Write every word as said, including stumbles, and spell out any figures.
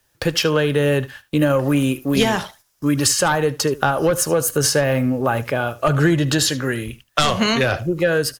capitulated. You know, we we yeah. we decided to uh, what's what's the saying? Like uh, agree to disagree. Oh mm-hmm. yeah. He goes,